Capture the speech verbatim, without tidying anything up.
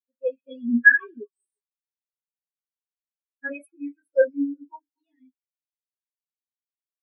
porque ele tem raios, parece que essas coisas não confia, né?